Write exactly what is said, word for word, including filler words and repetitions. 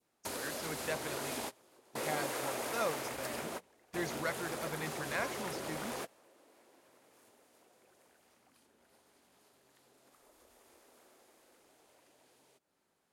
So it's definitely has one of those then. There's record of an international student.